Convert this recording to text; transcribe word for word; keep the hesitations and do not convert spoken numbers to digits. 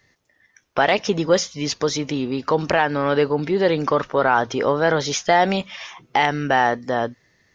Parecchi di questi dispositivi comprendono dei computer incorporati, ovvero sistemi embedded.